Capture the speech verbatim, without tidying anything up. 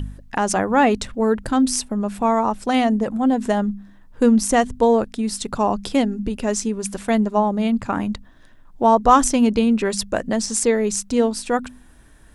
as I write, word comes from a far-off land that one of them, whom Seth Bullock used to call Kim because he was the friend of all mankind, while bossing a dangerous but necessary steel structure,